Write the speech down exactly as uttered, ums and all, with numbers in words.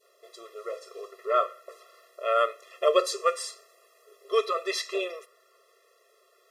into the red or the brown. Um, and what's what's good on this scheme